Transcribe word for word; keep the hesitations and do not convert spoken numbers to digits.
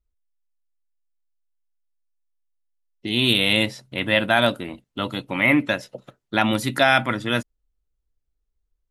Sí, es, es verdad lo que, lo que comentas. La música, por decirlo